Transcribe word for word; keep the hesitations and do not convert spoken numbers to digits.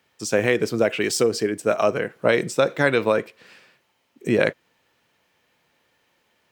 to say, hey, this one's actually associated to that other, right? And so that kind of like, yeah.